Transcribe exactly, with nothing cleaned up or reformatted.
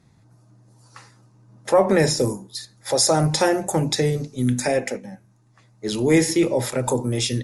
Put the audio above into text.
Prognathodes, for some time contained in chiatodin, is worthy of recognition